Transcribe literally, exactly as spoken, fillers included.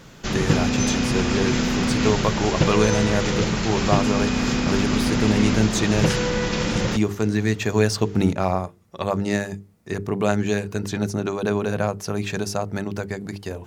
ty hráči třicet, že kluci to opakují, apeluje na ně, aby to trochu odvázali, ale že prostě to není ten Třinec v té ofenzivě, čeho je schopný a hlavně je problém, že ten Třinec nedovede odehrát celých šedesát minut tak, jak by chtěl.